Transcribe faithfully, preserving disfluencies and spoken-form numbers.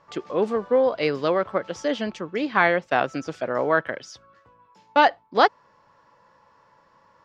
to overrule a lower court decision to rehire thousands of federal workers. But let's